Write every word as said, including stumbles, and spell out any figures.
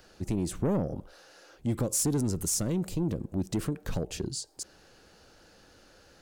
Within his realm, you've got citizens of the same kingdom with different cultures.